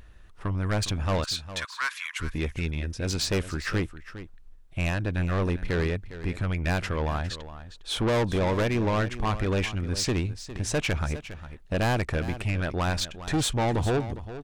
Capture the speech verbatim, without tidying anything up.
from the rest of Hellas, took refuge with the Athenians as a safe retreat, and in an early period, becoming naturalized, swelled the already large population of the city to such a height that Attica became at last too small to hold them.